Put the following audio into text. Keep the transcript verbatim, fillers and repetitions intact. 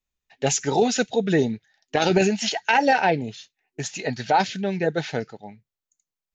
Das große Problem, darüber sind sich alle einig, ist die Entwaffnung der Bevölkerung.